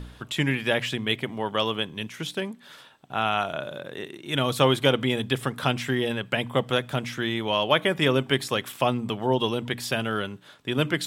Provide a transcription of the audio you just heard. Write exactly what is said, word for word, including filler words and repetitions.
opportunity to actually make it more relevant and interesting. Uh, you know, it's always got to be in a different country and it bankrupt that country. Well, why can't the Olympics like fund the World Olympic Center and the Olympics